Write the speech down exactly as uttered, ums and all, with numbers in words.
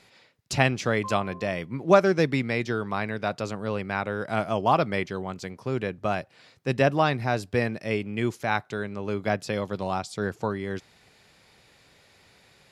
ten trades on a day, whether they be major or minor, that doesn't really matter. Uh, a lot of major ones included, but the deadline has been a new factor in the league, I'd say, over the last three or four years.